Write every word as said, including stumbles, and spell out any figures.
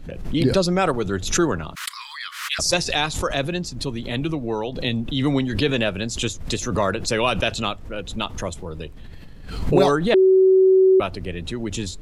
It yeah. doesn't matter whether it's true or not. Best ask for evidence until the end of the world, and even when you're given evidence, just disregard it and say, "Well, that's not that's not trustworthy." Well, or yeah, about to get into, which is